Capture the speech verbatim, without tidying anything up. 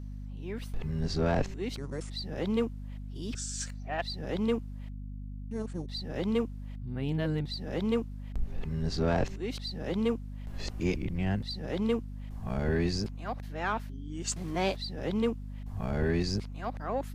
Here's so I wish you were so new. He's so new. You're so new. Mina lim so new. So I wish so new. Stadion so new. Or is it? You're fair. Yes, and that's so new. Or is it? You're